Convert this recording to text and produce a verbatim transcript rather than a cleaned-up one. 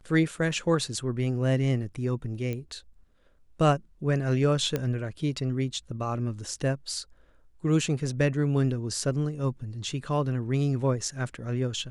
Three fresh horses were being led in at the open gate. But when Alyosha and Rakitin reached the bottom of the steps, Grushenka's bedroom window was suddenly opened, and she called in a ringing voice after Alyosha.